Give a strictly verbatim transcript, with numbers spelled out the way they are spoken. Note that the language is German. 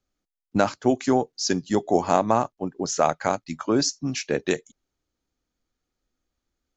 Nach Tokio sind Yokohama und Osaka die größten Städte